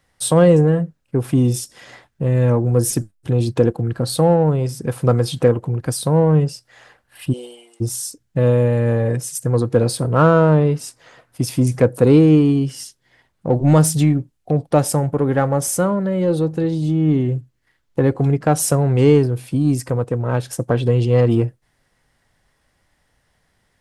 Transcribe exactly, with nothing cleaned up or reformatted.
ações, né? Eu fiz é, algumas disciplinas de telecomunicações, é, fundamentos de telecomunicações, fiz é, sistemas operacionais, fiz física três, algumas de computação, programação, né? E as outras de telecomunicação mesmo, física, matemática, essa parte da engenharia.